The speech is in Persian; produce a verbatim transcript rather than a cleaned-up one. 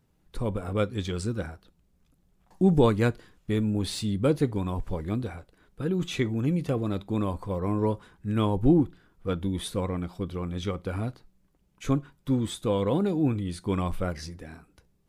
تا به ابد اجازه دهد. او باید به مصیبت گناه پایان دهد، ولی او چگونه میتواند گناهکاران را نابود و دوستداران خود را نجات دهد؟ چون دوستداران او نیز گناه ورزیدند.